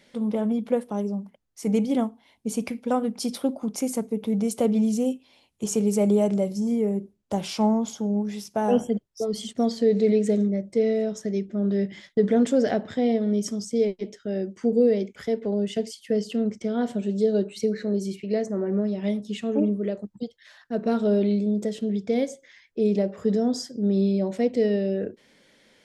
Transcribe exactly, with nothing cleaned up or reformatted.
de mon permis, il pleuve, par exemple. C'est débile, hein, mais c'est que plein de petits trucs où, tu sais, ça peut te déstabiliser, et c'est les aléas de la vie, euh, ta chance, ou je sais Ouais, pas. ça dépend aussi, je pense, de l'examinateur, ça dépend de, de plein de choses. Après, on est censé être euh, pour eux, être prêt pour chaque situation, et cetera. Enfin, je veux dire, tu sais où sont les essuie-glaces, normalement, il n'y a rien qui change au Oui. niveau de la conduite, à part euh, les limitations de vitesse et la prudence. Mais en fait, euh,